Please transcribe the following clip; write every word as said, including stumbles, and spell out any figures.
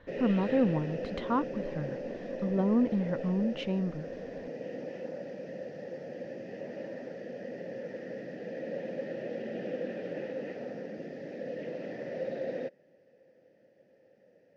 Her mother wanted to talk with her, alone in her own chamber.